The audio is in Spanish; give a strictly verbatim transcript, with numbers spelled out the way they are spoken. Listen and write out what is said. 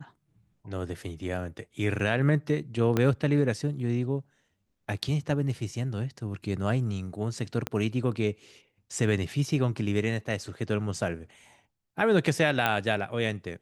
No, definitivamente. Y realmente yo veo esta liberación, yo digo, ¿a quién está beneficiando esto? Porque no hay ningún sector político que se beneficie con que liberen a este sujeto Salve. A menos que sea la, ya la, obviamente.